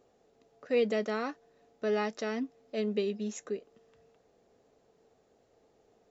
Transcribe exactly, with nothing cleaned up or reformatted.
Kueh Dadar Belacan and Baby Squid